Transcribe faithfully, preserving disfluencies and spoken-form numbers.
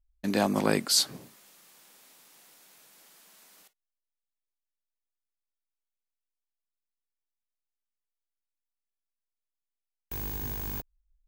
and down the legs.